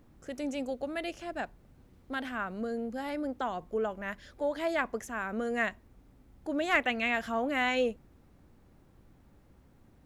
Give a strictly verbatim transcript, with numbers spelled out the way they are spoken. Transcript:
คือจริงๆกูก็ไม่ได้แค่แบบมาถามมึงเพื่อให้มึงตอบกูหรอกนะกูแค่อยากปรึกษามึงอะกูไม่อยากแต่งงานกับเขาไง